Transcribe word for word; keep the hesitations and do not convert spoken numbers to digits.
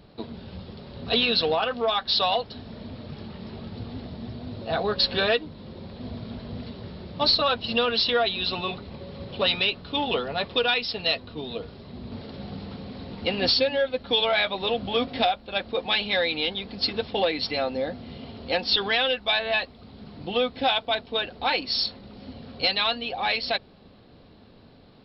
I use a lot of rock salt. That works good. Also, if you notice here, I use a little Playmate cooler, and I put ice in that cooler. In the center of the cooler, I have a little blue cup that I put my herring in. You can see the fillets down there. And surrounded by that blue cup, I put ice. And on the ice, I